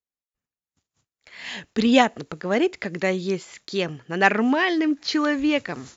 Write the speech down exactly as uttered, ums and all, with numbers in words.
Приятно поговорить когда есть с кем на нормальным человеком